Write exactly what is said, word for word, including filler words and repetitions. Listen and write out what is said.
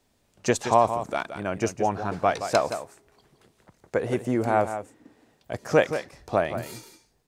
just, just half, half of that, that, you know, just, just one, one hand by itself. itself. But, but if you have a click, click playing, playing